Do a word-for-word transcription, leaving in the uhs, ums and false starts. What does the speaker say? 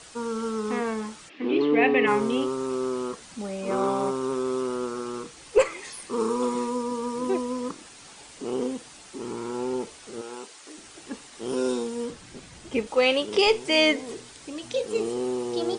Uh, he's rubbing on me. Well. Give Granny kisses. Give me kisses. Give me